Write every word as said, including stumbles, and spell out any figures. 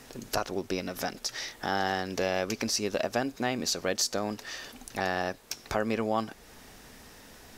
that will be an event. And uh, we can see the event name is a redstone uh, parameter one.